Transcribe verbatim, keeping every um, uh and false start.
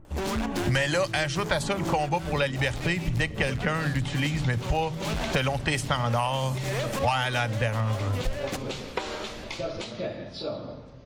Mais là, ajoute à ça le combat pour la liberté, puis dès que quelqu'un l'utilise, mais pas selon tes standards, ouais, là, elle te dérange.